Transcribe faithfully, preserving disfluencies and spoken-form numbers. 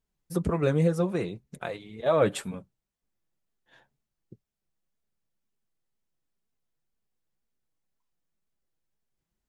do problema e resolver. Aí é ótimo.